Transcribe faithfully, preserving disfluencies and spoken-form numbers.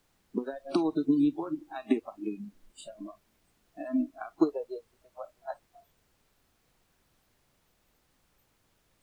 beratur tu sendiri pun ada pahala, insya-Allah. Dan apa saja kita buat